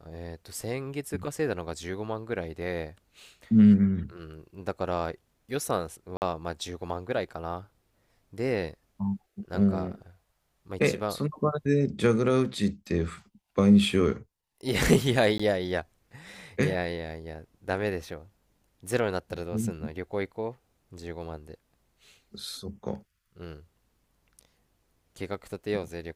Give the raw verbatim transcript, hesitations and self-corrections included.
えっと、先月稼いだのがじゅうごまんぐらいで、うん。うん、だから予算はまあじゅうごまんぐらいかな。で、なんか、うん。まあ一え、番、その場でジャグラー打ちって倍にしようよ。いやいやいやいや、いえ、やいやいや、ダメでしょ。ゼロになったらどうすんの？旅行行こう？ じゅうご 万で。そっか。うん。計画立てようぜ、旅